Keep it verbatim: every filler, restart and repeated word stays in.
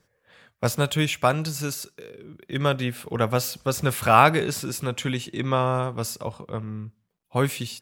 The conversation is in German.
Was natürlich spannend ist, ist äh, immer die, oder was, was eine Frage ist, ist natürlich immer, was auch ähm, häufig